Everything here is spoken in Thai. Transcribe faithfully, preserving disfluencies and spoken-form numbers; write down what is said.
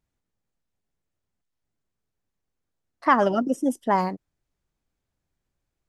ค่ะหรือว่า business plan